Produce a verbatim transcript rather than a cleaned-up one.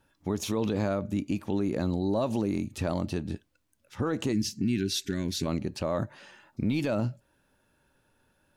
We're thrilled to have the equally and lovely, talented Hurricanes Nita Strauss on guitar. Nita